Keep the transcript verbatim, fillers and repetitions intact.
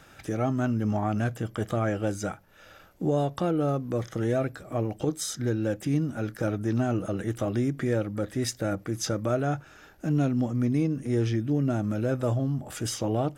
احتراما لمعاناة قطاع غزة. وقال بطريرك القدس للاتين الكاردينال الإيطالي بيير باتيستا بيتسابالا أن المؤمنين يجدون ملاذهم في الصلاة